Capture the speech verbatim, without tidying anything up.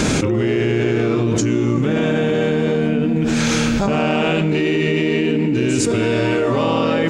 will to men, and in despair I